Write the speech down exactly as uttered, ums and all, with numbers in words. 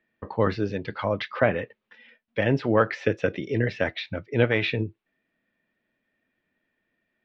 courses into college credit, Ben's work sits at the intersection of innovation,